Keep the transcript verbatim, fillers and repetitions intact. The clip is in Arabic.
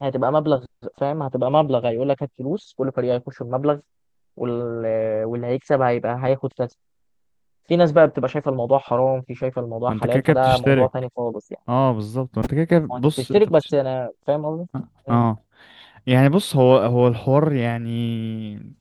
هتبقى مبلغ، فاهم؟ هتبقى مبلغ، هيقول لك هات فلوس، كل فريق هيخش بمبلغ، وال... واللي هيكسب هيبقى هياخد كذا. في ناس بقى بتبقى شايفة الموضوع حرام، في شايفة الموضوع ما انت كده حلال، كده فده موضوع بتشترك. تاني خالص يعني. اه بالظبط، ما انت كده كده هو انت بص بتشترك، انت بس بتشترك. انا فاهم قصدي. اه. مم. آه. يعني بص، هو هو الحوار يعني